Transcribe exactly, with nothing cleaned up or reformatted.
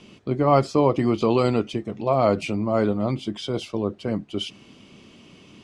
The guy thought he was a lunatic at large and made an unsuccessful attempt to